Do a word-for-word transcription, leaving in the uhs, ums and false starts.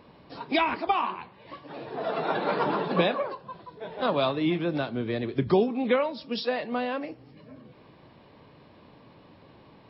Yeah, come on. Remember? Oh, well, he was in that movie anyway. The Golden Girls was set in Miami.